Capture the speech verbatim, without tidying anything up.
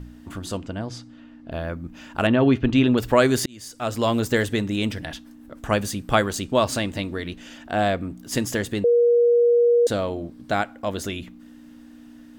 from something else. Um, and I know we've been dealing with privacy as long as there's been the internet. Privacy, piracy, well, same thing really. Um, since there's been... So that obviously